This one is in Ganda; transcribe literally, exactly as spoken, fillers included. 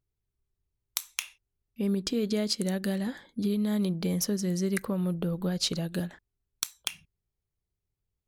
Emiti egya kiragala girinaanidde ensozi eziriko omuddo ogwa kiragala.